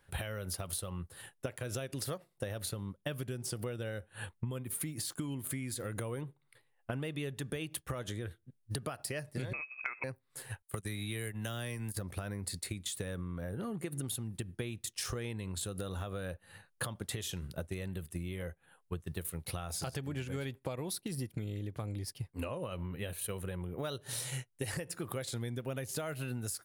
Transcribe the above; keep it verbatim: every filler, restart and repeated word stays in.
parents have some that kind of they have some evidence of where their money fee, school fees are going, and maybe a debate project, debate, yeah, you know? Yeah. For the year nines, I'm planning to teach them, uh, no, give them some debate training, so they'll have a competition at the end of the year with the different classes. А ты будешь говорить по-русски с детьми или по-английски? No, I'm yeah, so for them. Well, it's a good question. I mean, when I started in this